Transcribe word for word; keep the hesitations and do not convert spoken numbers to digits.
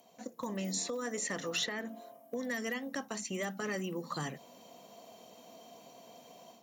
comenzó a desarrollar una gran capacidad para dibujar.